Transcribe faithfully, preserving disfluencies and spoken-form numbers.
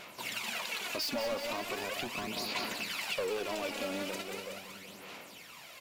A smaller pump would have two pumps, so I really don't like doing it.